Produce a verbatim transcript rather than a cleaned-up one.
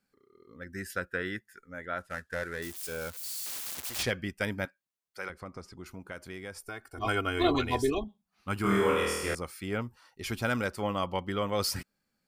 meg díszleteit, meg látványterveit kisebbíteni, mert tényleg fantasztikus munkát végeztek, tehát nagyon-nagyon jól néz, nagyon jól néz ki ez a film, és hogyha nem lett volna a Babylon, valószínűleg